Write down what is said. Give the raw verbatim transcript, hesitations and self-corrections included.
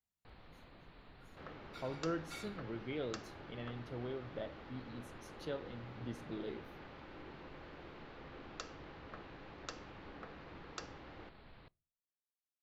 Culbertson revealed in an interview that he is still in disbelief.